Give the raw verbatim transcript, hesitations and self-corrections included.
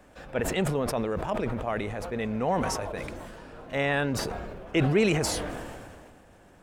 But its influence on the Republican Party has been enormous, I think. And it really has